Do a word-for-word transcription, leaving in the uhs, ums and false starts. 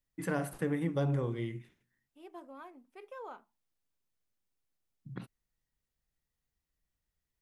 इस रास्ते में ही बंद हो गई। हे भगवान, फिर क्या हुआ?